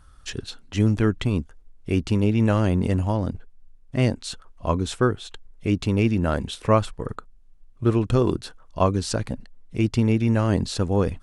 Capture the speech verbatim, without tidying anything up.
June thirteenth, eighteen eighty-nine in Holland. Ants, August first, eighteen eighty-nine, Strasbourg. Little toads, August second, eighteen eighty-nine, Savoy.